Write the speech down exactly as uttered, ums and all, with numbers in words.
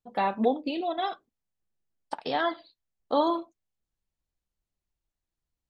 cả bốn ký luôn á. Chạy á. Ừ.